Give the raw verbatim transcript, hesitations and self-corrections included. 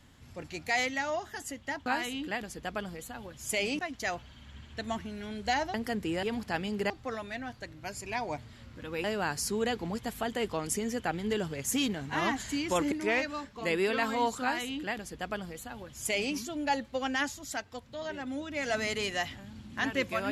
Porque cae la hoja, se tapa ahí. Claro, se tapan los desagües. Sí, chao. Estamos inundados. Gran cantidad. Digamos también gran... Por lo menos hasta que pase el agua. Pero de basura, como esta falta de conciencia también de los vecinos, ¿no? Ah, sí, porque nuevo, debido a las hojas, ahí. Claro, se tapan los desagües. Se uh-huh. hizo un galponazo, sacó toda sí. la mugre a la vereda. Ah, antes claro,